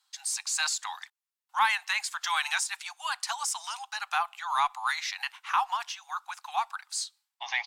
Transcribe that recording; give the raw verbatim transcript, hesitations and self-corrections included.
success story. Ryan, thanks for joining us. If you would, tell us a little bit about your operation and how much you work with cooperatives. Well, thanks